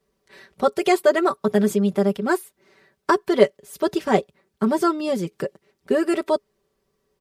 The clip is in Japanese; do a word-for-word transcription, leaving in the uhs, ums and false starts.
ポッドキャストでもお楽しみいただけます。Apple、Spotify、Amazon Music、Google Podcast